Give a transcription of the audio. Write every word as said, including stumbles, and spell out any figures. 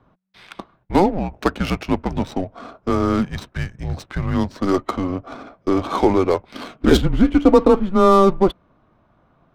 No, takie rzeczy na pewno są e, inspirujące jak e, cholera. Wiesz, w życiu trzeba trafić na